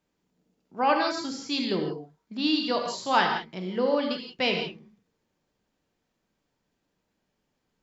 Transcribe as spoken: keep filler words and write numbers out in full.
Ronald Susilo, Lee Yock Suan and Loh Lik Peng.